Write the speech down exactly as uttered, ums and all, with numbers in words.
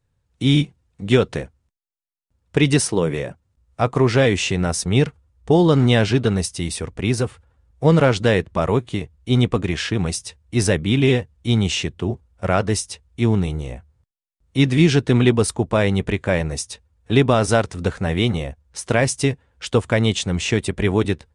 И. Гёте. Предисловие. Окружающий нас мир полон неожиданностей и сюрпризов, он рождает пороки и непогрешимость, изобилие и нищету, радость и уныние. И движет им либо скупая непрекаянность, либо азарт вдохновения, страсти, что в конечном счете приводит